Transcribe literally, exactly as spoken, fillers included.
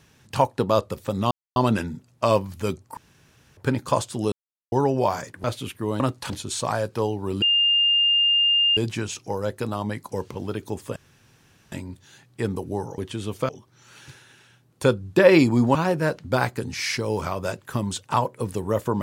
talked about the phenomenon of the Pentecostalism worldwide, fastest growing societal, religious, or economic or political thing in the world, which is a fact. Today, we want to tie that back and show how that comes out of the Reformation.